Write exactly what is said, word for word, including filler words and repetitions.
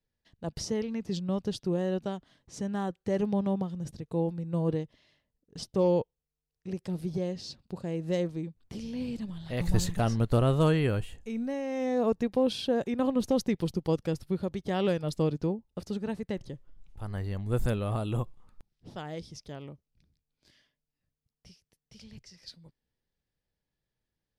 να ψέλνει τις νότες του έρωτα σε ένα τέρμονο μαγναστρικό μινόρε στο Λικαβιές που χαϊδεύει. Τι λέει ρε μαλάκα. Έκθεση κάνουμε τώρα εδώ ή όχι? Είναι ο τύπος, είναι ο γνωστός τύπος του podcast που είχα πει κι άλλο ένα story του. Αυτός γράφει τέτοια. Παναγία μου, δεν θέλω άλλο. Θα έχεις κι άλλο. Τι, τι λέξεις χρησιμοποιώ.